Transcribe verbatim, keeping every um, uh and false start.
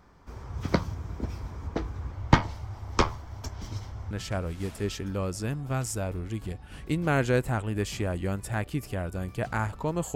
شرایطش لازم و ضروریه. این مرجع تقلید شیعیان تاکید کردند که احکام